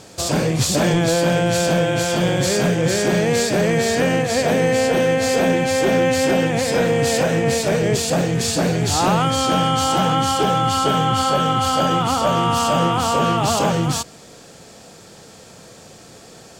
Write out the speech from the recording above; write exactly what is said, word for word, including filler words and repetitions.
Say, say, say, say, say, say, say, say, say, say, say, say, say, say, say, say.